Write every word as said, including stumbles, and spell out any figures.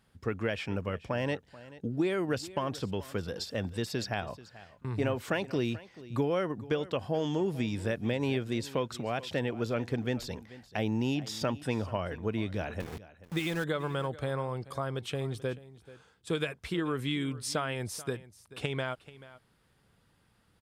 progression of our planet. We're responsible for this, and this is how. Mm-hmm. You know, frankly, Gore built a whole movie that many of these folks watched, and it was unconvincing. I need something hard. What do you got, Henry? The Intergovernmental Panel on Climate Change, that so that peer-reviewed science that came out